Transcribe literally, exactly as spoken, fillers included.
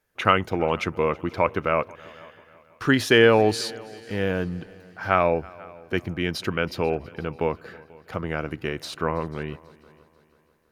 trying to launch a book. We talked about pre-sales and how they can be instrumental in a book coming out of the gate strongly.